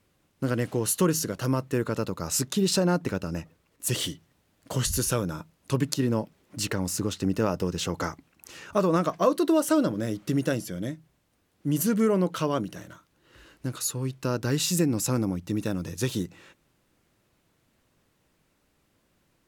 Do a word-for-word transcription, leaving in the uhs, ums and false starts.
なんかねこうストレスが溜まっている方とかすっきりしたいなって方はね、ぜひ個室サウナとびっきりの時間を過ごしてみてはどうでしょうか。あとなんかアウトドアサウナもね行ってみたいんですよね。水風呂の川みたいな、なんかそういった大自然のサウナも行ってみたいので、ぜひ